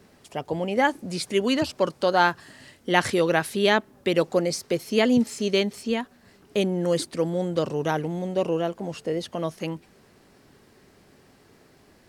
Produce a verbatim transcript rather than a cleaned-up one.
nuestra comunidad, distribuidos por toda la geografía, pero con especial incidencia en nuestro mundo rural, un mundo rural como ustedes conocen